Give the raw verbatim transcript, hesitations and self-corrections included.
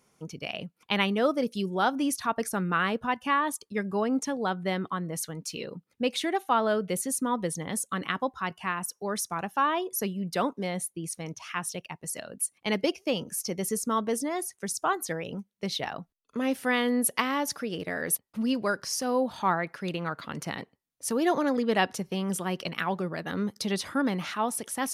today. And I know that if you love these topics on my podcast, you're going to love them on this one too. Make sure to follow This Is Small Business on Apple Podcasts or Spotify so you don't miss these fantastic episodes. And a big thanks to This Is Small Business for sponsoring the show. My friends, as creators, we work so hard creating our content. So we don't want to leave it up to things like an algorithm to determine how successful